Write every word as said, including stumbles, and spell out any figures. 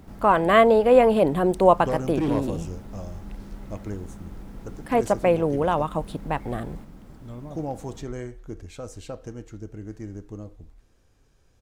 ก่อนหน้านี้ก็ยังเห็นทำตัวปกติดีใครจะไปรู้ล่ะว่าเขาคิดแบบนั้นCum au fost cele câte șase, șapte meciuri de pregătire de până acum.